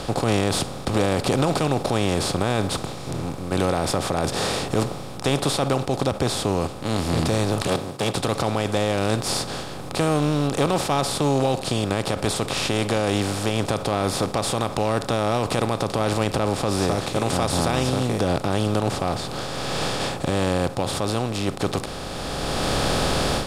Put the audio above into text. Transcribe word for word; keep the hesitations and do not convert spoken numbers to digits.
não conheço, é, não que eu não conheço, né? Melhorar essa frase. Eu tento saber um pouco da pessoa, uhum. entende? Eu tento trocar uma ideia antes, porque eu, eu não faço walk-in, né? Que é a pessoa que chega e vem tatuar, passou na porta, ah, eu quero uma tatuagem, vou entrar, vou fazer. Saquei. Eu não faço uhum, ainda, saquei. ainda não faço. É, posso fazer um dia, porque eu tô...